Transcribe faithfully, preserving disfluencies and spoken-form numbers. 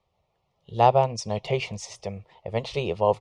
Laban's notation system eventually evolved